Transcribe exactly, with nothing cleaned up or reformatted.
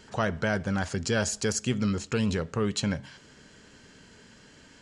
quite bad, then I suggest just give them the stranger approach, innit?